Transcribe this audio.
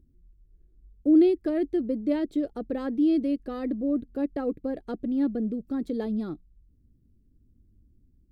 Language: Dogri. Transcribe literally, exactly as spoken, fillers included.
उ'नें करत विद्या च अपराधियें दे कार्डबोर्ड कटआउट पर अपनियां बंदूकां चलाइयां।